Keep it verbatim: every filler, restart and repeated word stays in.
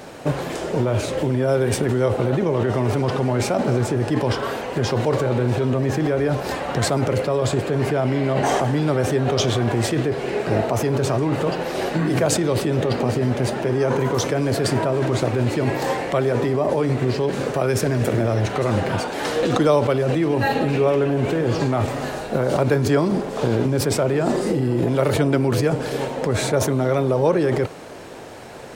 Las unidades de cuidados paliativos, lo que conocemos como E S A P, es decir, equipos de soporte de atención domiciliaria, pues han prestado asistencia a mil novecientos sesenta y siete eh, pacientes adultos y casi doscientos pacientes pediátricos que han necesitado pues, atención paliativa o incluso padecen enfermedades crónicas. El cuidado paliativo, indudablemente, es una eh, atención eh, necesaria y en la región de Murcia pues, se hace una gran labor y hay que